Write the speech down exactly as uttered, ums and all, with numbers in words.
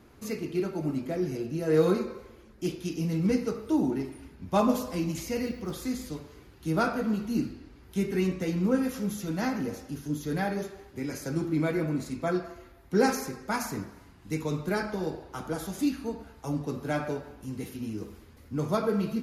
que quiero comunicarles el día de hoy es que en el mes de octubre vamos a iniciar el proceso que va a permitir que treinta y nueve funcionarias y funcionarios de la salud primaria municipal place, pasen de contrato a plazo fijo a un contrato indefinido. Nos va a permitir